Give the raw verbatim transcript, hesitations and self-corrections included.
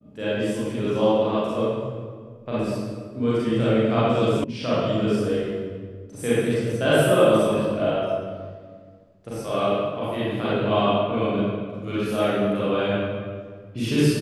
der nicht so viele Sorten hatte, fand ich Multivitamin-Kapsel ist ein stabiles Ding. Das ist jetzt nicht das Beste, aber das ist auch nicht bad. Das war auf jeden Fall immer, immer mit, würde ich sagen, mit dabei. Wie stehst